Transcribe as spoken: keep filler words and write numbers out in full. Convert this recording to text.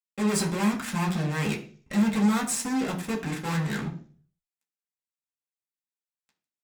It was a black, foggy night, and he could not see a foot before him.